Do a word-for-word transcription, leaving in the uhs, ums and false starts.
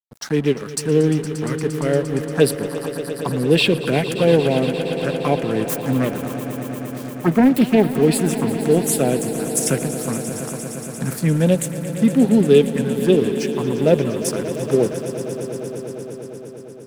traded artillery to rocket fire with Hezbollah, a militia backed by Iran that operates in Lebanon. We're going to hear voices on both sides of that second front now. In a few minutes, people who live in a village on the Lebanon side of the border.